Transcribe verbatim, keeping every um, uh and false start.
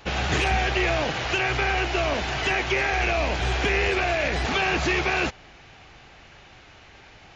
¡Genio! ¡Tremendo! ¡Te quiero! ¡Vive! ¡Messi, Messi!